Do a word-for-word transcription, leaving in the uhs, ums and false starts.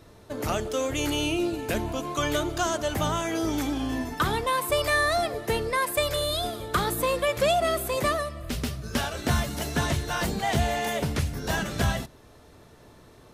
ஆண் தோழி நீ நட்புக்குள் நம் காதல் வாழும் ஆனாசை நான் பெண்ணாசை நீ ஆசைகள் பேராசைதான்